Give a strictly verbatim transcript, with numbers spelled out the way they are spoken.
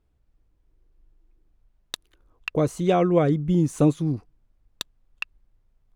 Kwasialu aibin sansu.